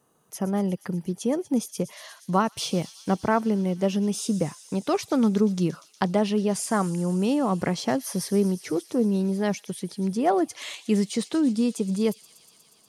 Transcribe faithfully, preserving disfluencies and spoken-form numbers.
эмоциональной компетентности вообще, направленные даже на себя. Не то, что на других, а даже я сам не умею обращаться со своими чувствами, я не знаю, что с этим делать. И зачастую дети в детстве